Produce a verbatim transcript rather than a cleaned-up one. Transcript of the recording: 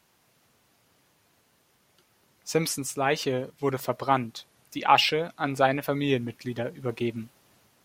Simpsons Leiche wurde verbrannt, die Asche an seine Familienmitglieder übergeben.